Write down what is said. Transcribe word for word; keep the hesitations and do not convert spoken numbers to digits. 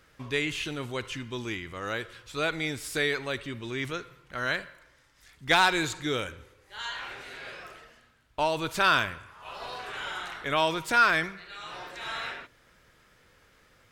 foundation of what you believe, all right? So that means say it like you believe it, all right? God is good. God is good. All the time. All the time. And all the time.